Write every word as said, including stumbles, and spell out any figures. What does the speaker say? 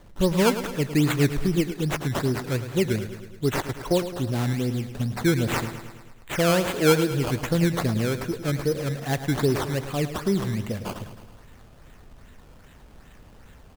provoked at these repeated instances of vigor, which the court denominated contumacy, Charles ordered his Attorney General to enter an accusation of high treason against him.